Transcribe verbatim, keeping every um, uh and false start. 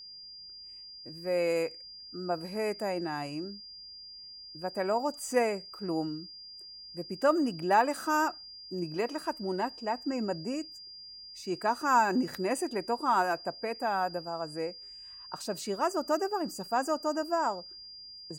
ומבהה את העיניים, ואתה לא רוצה כלום, ופתאום נגלה לך, נגלית לך תמונה תלת מימדית, שהיא ככה נכנסת לתוך הטפט הדבר הזה. עכשיו, שירה זה אותו דבר, עם שפה זה אותו דבר.